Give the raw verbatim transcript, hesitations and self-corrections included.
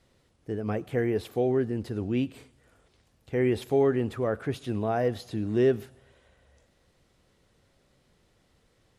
that it might carry us forward into the week, carry us forward into our Christian lives to live